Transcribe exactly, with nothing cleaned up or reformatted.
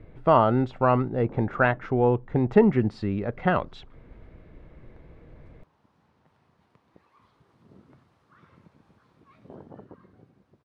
funds from a contractual contingency account.